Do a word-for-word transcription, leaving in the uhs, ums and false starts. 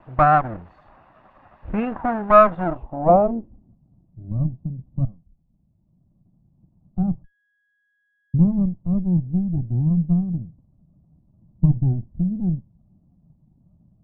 battles. He who loves his wife loves himself. No one ever hated their own body, but they hated